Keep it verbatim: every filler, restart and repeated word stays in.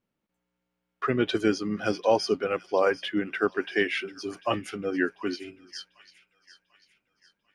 Primitivism has also been applied to interpretations of unfamiliar cuisines.